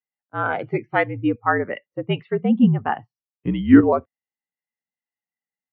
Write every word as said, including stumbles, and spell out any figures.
Uh, it's excited to be a part of it. So thanks for thinking of us. In a year like